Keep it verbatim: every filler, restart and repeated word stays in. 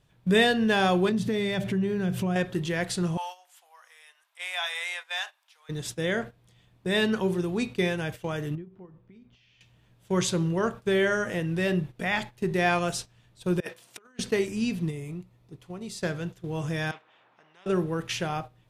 Then uh, Wednesday afternoon, I fly up to Jackson Hole for an A I A event. Join us there. Then over the weekend, I fly to Newport Beach for some work there, and then back to Dallas, so that Thursday evening, the twenty-seventh, we'll have another workshop